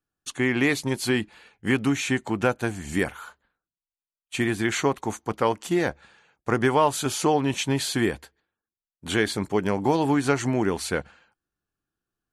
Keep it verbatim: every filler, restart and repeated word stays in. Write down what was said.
лестницей, ведущей куда-то вверх. Через решетку в потолке пробивался солнечный свет. Джейсон поднял голову и зажмурился.